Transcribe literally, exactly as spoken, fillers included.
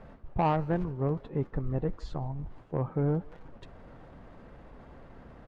Parvin wrote a comedic song for her